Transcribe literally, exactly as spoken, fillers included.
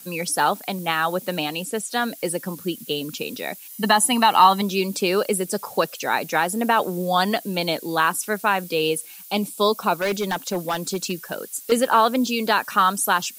yourself. And now with the Mani system is a complete game changer. The best thing about Olive and June too is it's a quick dry. Dries in about one minute, lasts for five days, and full coverage in up to one to two coats. Visit olive and june dot com slash